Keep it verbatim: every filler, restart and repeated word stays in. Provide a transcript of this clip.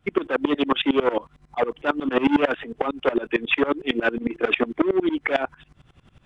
pero también hemos ido adoptando medidas en cuanto a la atención en la administración pública,